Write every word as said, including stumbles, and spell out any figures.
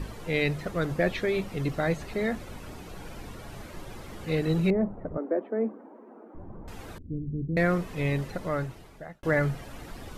and tap on battery and device care. And in here, tap on battery. Then go down and tap on background